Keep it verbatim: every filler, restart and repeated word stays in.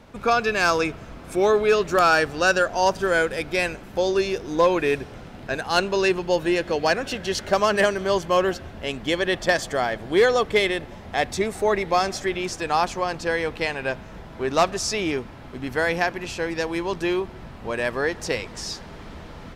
Condon Alley, four-wheel drive, leather all throughout, again, fully loaded, an unbelievable vehicle. Why don't you just come on down to Mills Motors and give it a test drive? We are located at two forty Bond Street East in Oshawa, Ontario, Canada. We'd love to see you. We'd be very happy to show you that we will do whatever it takes.